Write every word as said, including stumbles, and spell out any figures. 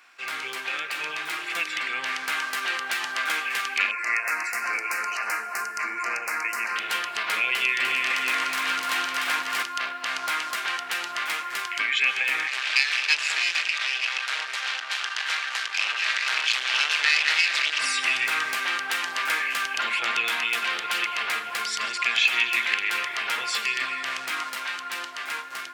Sans cacher les créanciers.